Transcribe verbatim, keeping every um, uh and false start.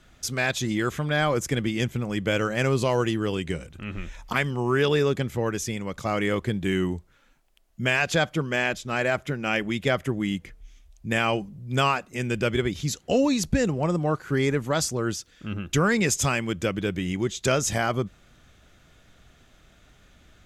this match a year from now, it's going to be infinitely better, and it was already really good. Mm-hmm. I'm really looking forward to seeing what Claudio can do match after match, night after night, week after week. Now, not in the W W E. He's always been one of the more creative wrestlers mm-hmm. during his time with W W E, which does have a